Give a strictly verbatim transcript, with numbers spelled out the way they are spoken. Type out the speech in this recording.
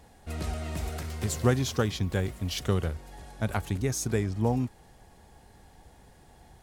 It's registration day in Škoda, and after yesterday's long